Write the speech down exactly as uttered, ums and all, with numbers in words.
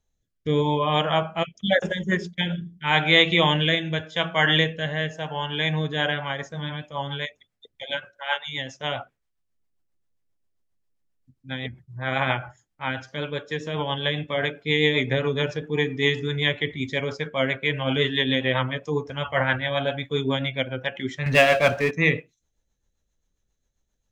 तो और अब अब तो ऐसा सिस्टम आ गया है कि ऑनलाइन बच्चा पढ़ लेता है, सब ऑनलाइन हो जा रहा है। हमारे समय में तो ऑनलाइन गलत था नहीं ऐसा। नहीं। हाँ। आजकल बच्चे सब ऑनलाइन पढ़ के इधर उधर से पूरे देश दुनिया के टीचरों से पढ़ के नॉलेज ले ले रहे। हमें तो उतना पढ़ाने वाला भी कोई हुआ नहीं करता था, ट्यूशन जाया करते थे।